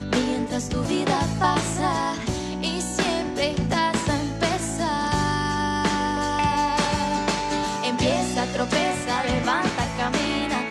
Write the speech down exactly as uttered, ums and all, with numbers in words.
Mientras tu vida pasa y siempre estás a empezar. Empieza, tropeza, levanta, camina.